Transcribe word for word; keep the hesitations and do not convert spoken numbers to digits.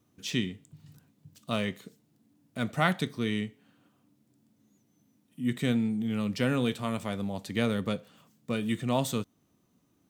chi. Like, and practically, you can, you know, generally tonify them all together, but but you can also